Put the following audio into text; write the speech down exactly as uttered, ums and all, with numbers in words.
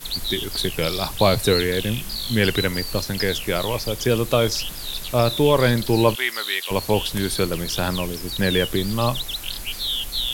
yksiköllä viisisataakolmekymmentäkahdeksan mielipidemittausten keskiarvossa. Et sieltä taisi ää, tuorein tulla viime viikolla Fox Newsilta, missä hän oli siis neljä pinnaa.